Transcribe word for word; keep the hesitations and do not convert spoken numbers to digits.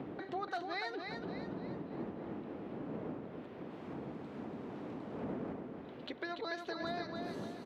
Putas, ven. ¿Qué pedo con este güey?